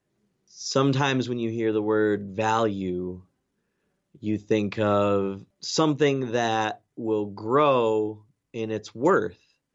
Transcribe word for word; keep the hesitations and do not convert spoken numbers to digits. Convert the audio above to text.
Sometimes when you hear the word value, you think of something that will grow in its worth.